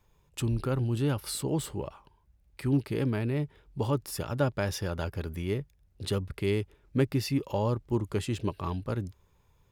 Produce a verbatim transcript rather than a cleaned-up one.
چن کر مجھے افسوس ہوا کیونکہ میں نے بہت زیادہ پیسے ادا کر دیے جبکہ میں کسی اور پرکشش مقام پر